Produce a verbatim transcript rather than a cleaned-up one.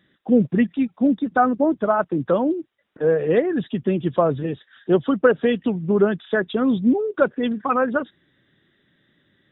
cumprir que, com o que está no contrato. Então, é eles que têm que fazer. Eu fui prefeito durante sete anos, nunca teve paralisação.